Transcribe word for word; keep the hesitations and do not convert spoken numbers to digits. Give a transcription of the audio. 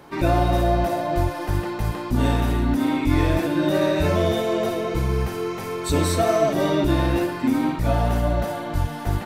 Co sa ho netýká.